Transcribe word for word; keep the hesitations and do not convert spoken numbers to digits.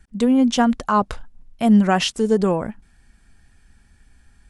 Dunia jumped up and rushed to the door.